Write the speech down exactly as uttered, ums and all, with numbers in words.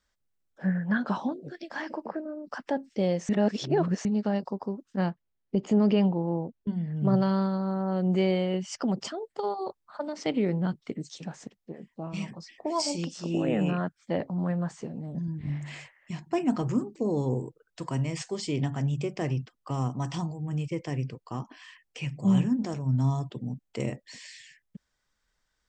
うん、なんか本当に外国の方って、それは費用普通に外国、あ、別の言語をうんうん。学んで、しかもちゃんと話せるようになってる気がするというか、なんかそこは不思本当すごいよ議。なって思いますよね。うん。やっぱりなんか文法とかね、少しなんか似てたりとか、まあ単語も似てたりとか、結構あうん。るんだろうなと思って。